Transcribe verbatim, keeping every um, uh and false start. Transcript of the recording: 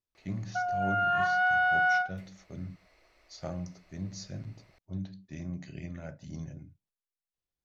Kingstown ist die Hauptstadt von Sankt Vincent und den Grenadinen.